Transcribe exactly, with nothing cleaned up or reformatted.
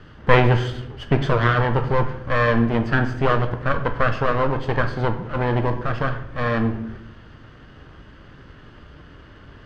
they just speak so highly of the club, um, the intensity of it, the, the pressure of it, which I guess is a, a really good pressure. Um,